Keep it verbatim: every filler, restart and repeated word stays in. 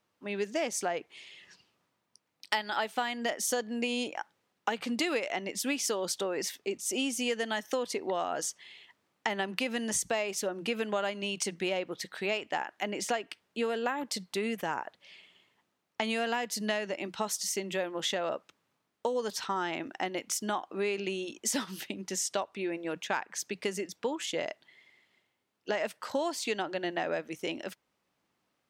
me with this? Like, and I find that suddenly I can do it, and it's resourced, or it's it's easier than I thought it was, and I'm given the space, or I'm given what I need to be able to create that. And it's like you're allowed to do that, and you're allowed to know that imposter syndrome will show up all the time, and it's not really something to stop you in your tracks, because it's bullshit. Like, of course you're not going to know everything. Of